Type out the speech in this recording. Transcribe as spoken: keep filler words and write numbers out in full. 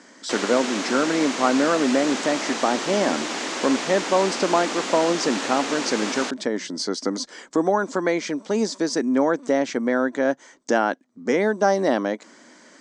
are developed in Germany and primarily manufactured by hand. From headphones to microphones and conference and interpretation systems. For more information, please visit north dash america dot bairdynamic